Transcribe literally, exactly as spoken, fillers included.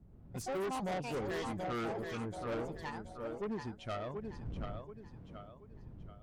The still small voice you heard within your soul. What is it, child? What is it, child? What is it, child?